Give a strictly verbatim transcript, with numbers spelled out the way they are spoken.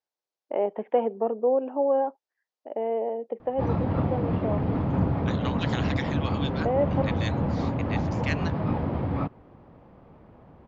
آآ تجتهد برضه اللي هو آآ تجتهد وتمشي فيها إن شاء الله. عايز أقول لك على حاجة حلوة أوي بقى آآ في اتفضل. الكلام، إن في الجنة